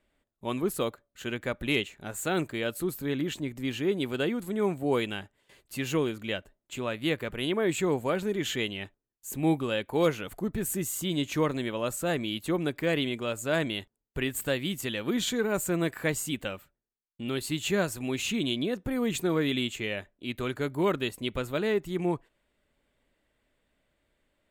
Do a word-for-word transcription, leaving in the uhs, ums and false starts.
Он высок, широкоплеч, осанка и отсутствие лишних движений выдают в нем воина. Тяжелый взгляд, человека, принимающего важные решения. Смуглая кожа вкупе с сине-черными волосами и темно-карими глазами представителя высшей расы накхаситов. Но сейчас в мужчине нет привычного величия, и только гордость не позволяет ему